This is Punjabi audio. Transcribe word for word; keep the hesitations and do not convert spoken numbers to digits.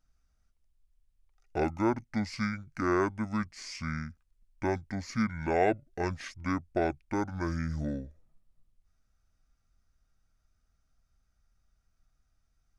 ਅਗਰ ਤੁਸੀਂ ਕੈਦ ਵਿੱਚ ਸੀ ਤਾਂ ਤੁਸੀਂ ਲਾਭ ਅੰਸ਼ ਦੇ ਪਾਤਰ ਨਹੀਂ ਹੋ।